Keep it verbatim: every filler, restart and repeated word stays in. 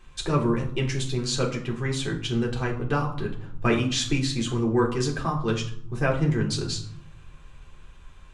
Discover an interesting subject of research in the type adopted by each species when the work is accomplished without hindrances.